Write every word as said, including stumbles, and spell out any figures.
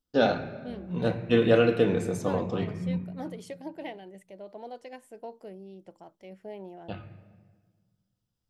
じゃあ、うん。やってる、やられてるんですね、そはい、の取もう一週間、り組み。まだいっしゅうかんくらいなんですけど、友達がすごくいいとかっていうふうには、いや、